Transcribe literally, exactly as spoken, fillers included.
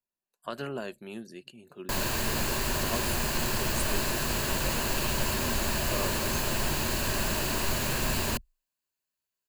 Other live music includes house